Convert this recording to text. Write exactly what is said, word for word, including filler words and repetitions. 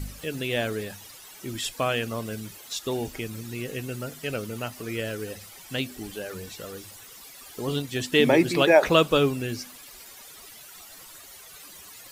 in the area who was spying on him, stalking in the in the you know in the Napoli area, Naples area. Sorry, it wasn't just him. Maybe it was like that... club owners.